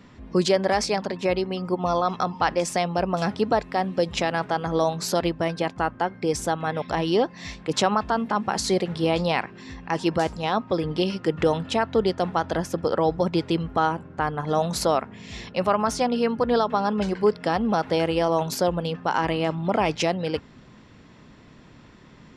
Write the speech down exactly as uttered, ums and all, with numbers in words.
Hujan deras yang terjadi Minggu malam empat Desember mengakibatkan bencana tanah longsor di Banjartatak, Desa Manukaya, Kecamatan Tampak Siring, Gianyar. Akibatnya, pelinggih gedong Catu di tempat tersebut roboh ditimpa tanah longsor. Informasi yang dihimpun di lapangan menyebutkan material longsor menimpa area Merajan milik